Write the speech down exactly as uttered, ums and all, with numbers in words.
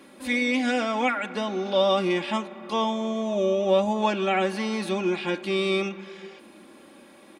فيها وعد الله حقا وهو العزيز الحكيم.